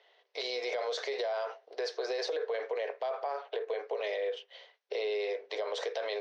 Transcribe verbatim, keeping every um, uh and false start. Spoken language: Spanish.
Y digamos que ya después de eso le pueden poner papa, le pueden poner, eh, digamos que también